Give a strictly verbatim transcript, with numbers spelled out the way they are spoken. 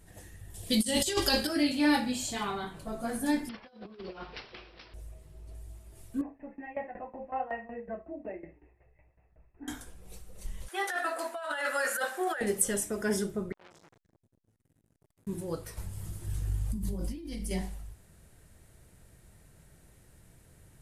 Пиджачок, который я обещала показать, это было. Ну, собственно, я-то покупала его из-за пуговиц. Я-то покупала его из-за пуговиц. Сейчас покажу поближе. Вот. Вот, видите?